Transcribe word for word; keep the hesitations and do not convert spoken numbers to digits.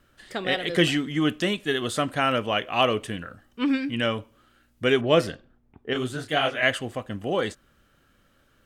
come out of it. Because you, you would think that it was some kind of like auto tuner, mm-hmm. you know, but it wasn't. It was this guy's actual fucking voice.